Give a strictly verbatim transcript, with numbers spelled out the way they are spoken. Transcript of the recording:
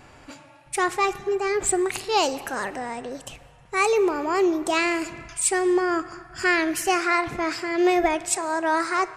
چون فکر میدم شما خیلی کار دارید، ولی مامان میگن شما همیشه حرف همه بچه ها راحت